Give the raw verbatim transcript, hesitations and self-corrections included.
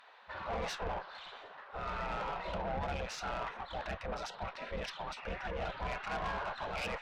questo uh, ovo uveli sa fakultetima za sport i fizičko vaspitanje koji je trebalo da položi